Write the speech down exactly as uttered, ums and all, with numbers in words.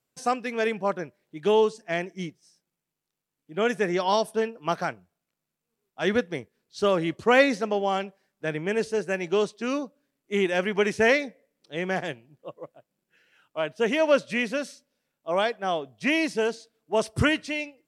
something very important. He goes and eats. You notice that he often makan. Are you with me? So he prays, number one, then he ministers, then he goes to eat. Everybody say, amen. All right. All right, so here was Jesus. All right, now Jesus was preaching